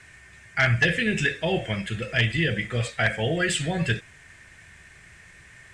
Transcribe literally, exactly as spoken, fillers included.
I'm definitely open to the idea because I've always wanted